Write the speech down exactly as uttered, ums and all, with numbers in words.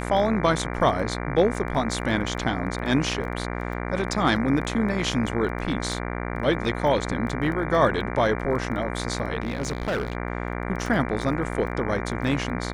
falling by surprise both upon Spanish towns and ships, at a time when the two nations were at peace, rightly caused him to be regarded by a portion of society as a pirate, who tramples underfoot the rights of nations.